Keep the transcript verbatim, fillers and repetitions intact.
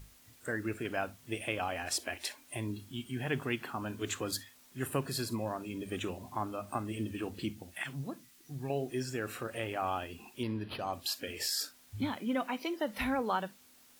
very briefly about the A I aspect. And you, you had a great comment, which was your focus is more on the individual, on the on the individual people. And what role is there for A I in the job space? Yeah, you know, I think that there are a lot of